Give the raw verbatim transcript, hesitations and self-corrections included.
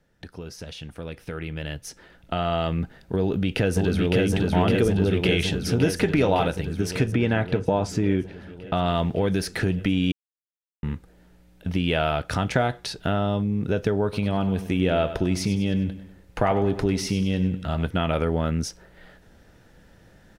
to close session for like thirty minutes um because it is related to ongoing litigation. So this could be a lot of things. This could be an active lawsuit, um or this could be um, the uh contract um that they're working on with the uh police union, probably police union, um if not other ones.